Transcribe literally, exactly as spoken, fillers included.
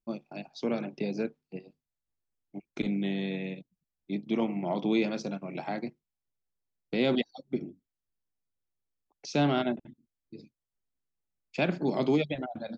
طيب هيحصلوا على امتيازات، آه، ممكن آه، يدوا لهم عضوية مثلا ولا حاجة. فهي بيحب سامع أنا. مش عارف عضوية بمعنى